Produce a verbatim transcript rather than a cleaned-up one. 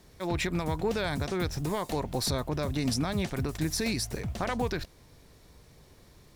учебного года готовят два корпуса, куда в День знаний придут лицеисты. А работы в